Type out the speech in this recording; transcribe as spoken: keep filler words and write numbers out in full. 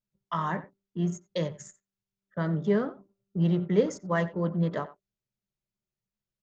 R is x. From here, we replace y coordinate of